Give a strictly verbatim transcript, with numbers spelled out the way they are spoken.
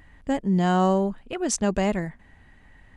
But no, it was no better.